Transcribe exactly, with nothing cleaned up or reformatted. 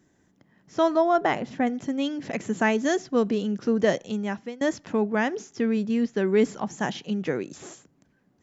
so lower back strengthening exercises will be included in their fitness programmes to reduce the risk of such injuries